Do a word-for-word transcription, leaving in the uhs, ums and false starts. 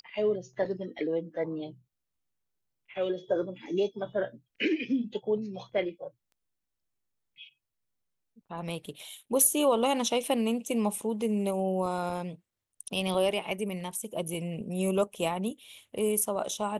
احاول استخدم الوان تانية، احاول استخدم حاجات مثلا تكون مختلفة. فهماكي. بصي والله انا شايفه ان انت المفروض انه آه، يعني غيري عادي من نفسك، ادي نيو لوك يعني. إيه، سواء شعر